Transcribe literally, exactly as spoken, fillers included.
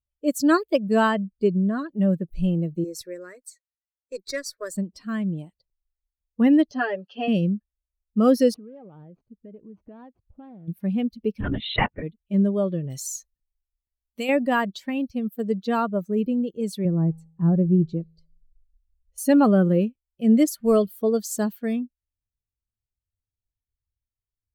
It's not that God did not know the pain of the Israelites. It just wasn't time yet. When the time came, Moses realized that it was God's plan for him to become a shepherd in the wilderness. There God trained him for the job of leading the Israelites out of Egypt. Similarly, in this world full of suffering,